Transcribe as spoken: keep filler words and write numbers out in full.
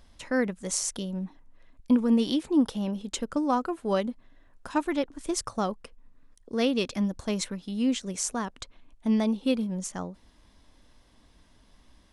heard of this scheme, and when the evening came he took a log of wood, covered it with his cloak, laid it in the place where he usually slept, and then hid himself.